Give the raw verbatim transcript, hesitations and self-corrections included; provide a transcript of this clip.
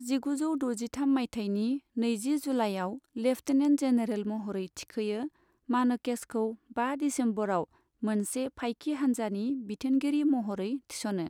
जिगुजौ द'जिथाम मायथाइनि नैजि जुलाइआव लेफ्टेनेन्ट जेनेरेल महरै थिखोयो, मानेकश'खौ बा दिसेम्बराव मोनसे फाइकि हानजानि बिथोनगिरि महरै थिसनो।